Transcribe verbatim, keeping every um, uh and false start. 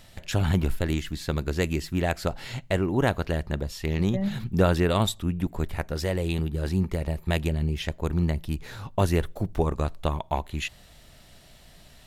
családja felé is vissza, meg az egész világ, szóval erről órákat lehetne beszélni, de azért azt tudjuk, hogy hát az elején ugye az internet megjelenésekor mindenki azért kuporgatta a kis